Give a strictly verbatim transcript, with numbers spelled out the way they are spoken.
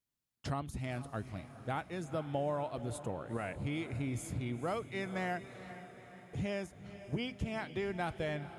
Trump's hands are clean. That is the moral of the story. Right. He he's he wrote in there his we can't do nothing.